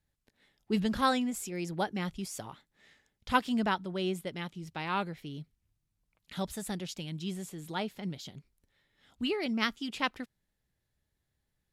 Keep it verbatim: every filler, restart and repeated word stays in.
We've been calling this series What Matthew Saw, talking about the ways that Matthew's biography helps us understand Jesus' life and mission. We are in Matthew chapter